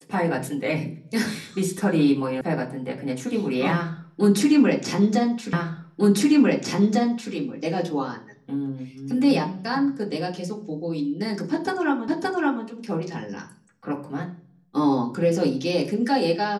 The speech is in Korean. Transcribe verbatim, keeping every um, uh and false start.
파일 같은데 미스터리 뭐 이런 파일 같은데 그냥 추리물이야. 어, 추리물에 잔잔 추리. 어, 추리물에 잔잔 추리물. 내가 좋아하는. 음. 근데 약간 그 내가 계속 보고 있는 그 파타노라마 파타노라마는 좀 결이 달라. 그렇구만. 어, 그래서 이게 그러니까 얘가